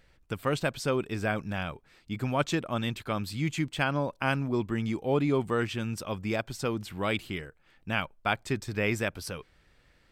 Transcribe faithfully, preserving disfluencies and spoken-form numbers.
The first episode is out now. You can watch it on Intercom's YouTube channel, and we'll bring you audio versions of the episodes right here. Now, back to today's episode.